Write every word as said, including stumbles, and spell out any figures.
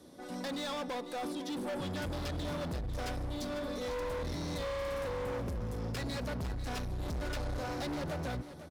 Any hour about Suji for we can be any hour tata. Any other tata, any other tata.